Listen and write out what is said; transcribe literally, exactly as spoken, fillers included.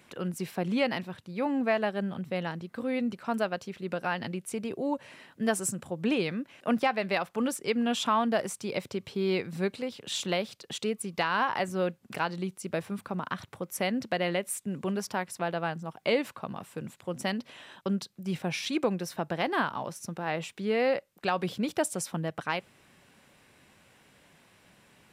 Und sie verlieren einfach die jungen Wählerinnen und Wähler an die Grünen, die Konservativ-Liberalen an die C D U. Und das ist ein Problem. Und ja, wenn wir auf Bundesebene schauen, da ist die F D P wirklich schlecht. Steht sie da? Also gerade liegt sie bei fünf Komma acht Prozent. Bei der letzten Bundestagswahl, da waren es noch elf Komma fünf Prozent. Und die Verschiebung des Verbrenner aus zum Beispiel, glaube ich nicht, dass das von der breiten